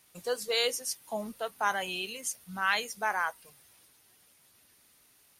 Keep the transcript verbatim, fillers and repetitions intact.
Muitas vezes conta para eles mais barato.